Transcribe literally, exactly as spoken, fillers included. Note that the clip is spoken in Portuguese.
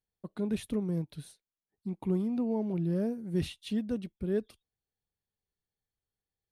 tocando instrumentos, incluindo uma mulher vestida de preto